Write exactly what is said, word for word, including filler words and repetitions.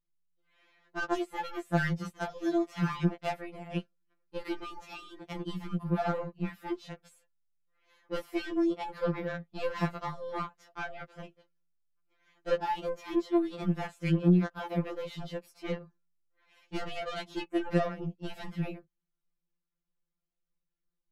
By setting aside just a little time every day, you can maintain and even grow your friendships. With family and career, you have a lot on your plate. But by intentionally investing in your other relationships too, you'll be able to keep them going even through your